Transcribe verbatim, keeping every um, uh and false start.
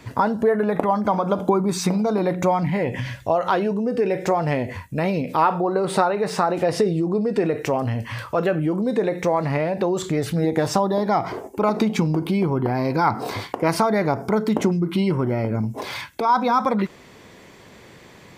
Unpaired electron का मतलब कोई भी सिंगल इलेक्ट्रॉन है और अयुग्मित इलेक्ट्रॉन है, नहीं, आप बोल रहे हो सारे के सारे कैसे युग्मित इलेक्ट्रॉन है, और जब युग्मित इलेक्ट्रॉन है तो उस केस में ये कैसा हो जाएगा, प्रतिचुंबकीय हो जाएगा। कैसा हो जाएगा, प्रतिचुंबकीय हो जाएगा। तो आप यहाँ पर